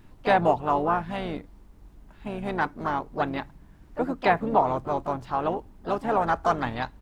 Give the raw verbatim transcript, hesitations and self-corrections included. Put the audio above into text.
แกบอกเราว่าให้ให้ให้นัดมาวันเนี้ยก็คือแกเพิ่งบอกเราเราตอนเช้าแล้วแล้วให้เรานัดตอนไหนอะ